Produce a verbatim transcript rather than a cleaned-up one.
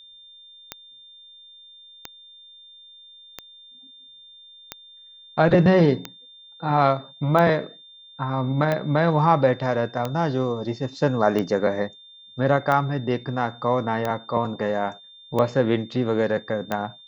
अरे नहीं। आ, मैं हाँ मैं मैं वहाँ बैठा रहता हूँ ना, जो रिसेप्शन वाली जगह है। मेरा काम है देखना कौन आया कौन गया, वह सब एंट्री वगैरह करना।